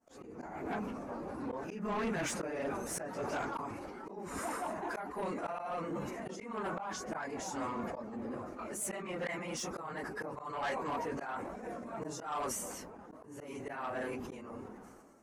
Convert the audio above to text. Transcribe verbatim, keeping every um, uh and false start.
I boli me što je sve to tako. Uf, kako um, živimo na baš tragičnom podneblju. Sve mi je vreme išao kao nekakav ono light motiv da, nažalost, za ideale i kinu.